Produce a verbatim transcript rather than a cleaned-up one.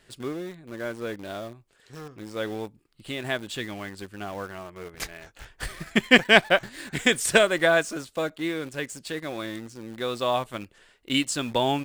this movie? And the guy's like, no. And he's like, well, you can't have the chicken wings if you're not working on the movie, man. And so the guy says, fuck you, and takes the chicken wings and goes off and eats some bone